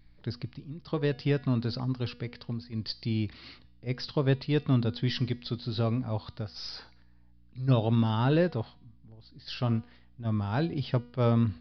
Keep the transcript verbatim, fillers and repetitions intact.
Es gibt die Introvertierten und das andere Spektrum sind die Extrovertierten und dazwischen gibt es sozusagen auch das Normale. Doch was ist schon normal? Ich habe ähm,